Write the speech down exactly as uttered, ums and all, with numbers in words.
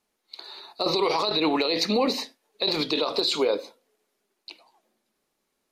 Ad ruḥeɣ ad rewleɣ i tmurt ad beddleɣ taswiɛt.